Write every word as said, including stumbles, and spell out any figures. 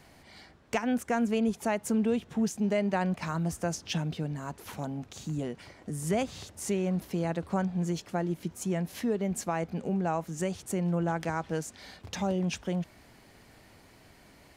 Ganz, ganz wenig Zeit zum Durchpusten, denn dann kam es das Championat von Kiel. sechzehn Pferde konnten sich qualifizieren für den zweiten Umlauf. sechzehn Nuller gab es, tollen Spring.